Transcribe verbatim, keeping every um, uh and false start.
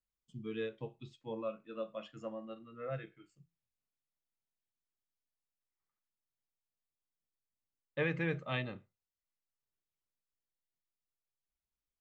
Böyle toplu sporlar ya da başka zamanlarında neler yapıyorsun? Evet, evet, aynen.